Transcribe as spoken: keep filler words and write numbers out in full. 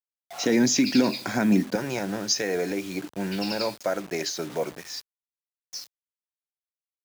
Si hay un ciclo hamiltoniano, se debe elegir un número par de estos bordes.